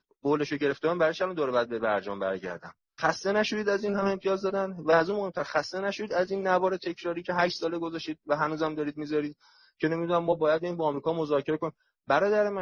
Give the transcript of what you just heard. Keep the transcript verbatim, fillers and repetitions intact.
قولشو گرفتم برایش الان دوره بعد به برجام برگردم. خسته نشوید از این همه امتیاز دادن و از اون مهمتر خسته نشوید از این نوار تکراری که هشت ساله گذاشتید و هنوزم دارید میذارید که نمیدونم ما باید این با آمریکا مذاکره کنیم. برادر من